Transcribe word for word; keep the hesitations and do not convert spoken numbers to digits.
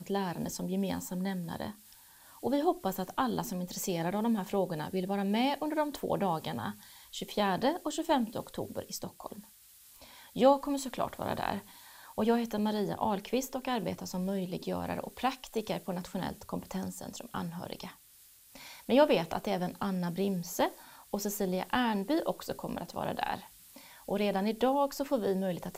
lärande som gemensam nämnare. Och vi hoppas att alla som är intresserade av de här frågorna vill vara med under de två dagarna tjugofjärde och tjugofemte oktober i Stockholm. Jag kommer såklart vara där. Och jag heter Maria Ahlqvist och arbetar som möjliggörare och praktiker på Nationellt kompetenscentrum anhöriga. Men jag vet att även Anna Brimse och Cecilia Ernby också kommer att vara där. Och redan idag så får vi möjlighet att